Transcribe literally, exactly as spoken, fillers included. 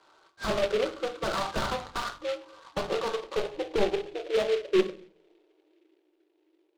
Allerdings muss man auch darauf achten, ob unter dem Prinzip der Subsidiarität